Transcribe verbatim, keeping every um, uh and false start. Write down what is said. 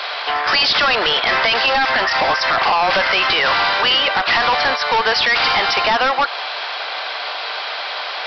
Please join me in thanking our principals for all that they do. We are Pendleton School District, and together we're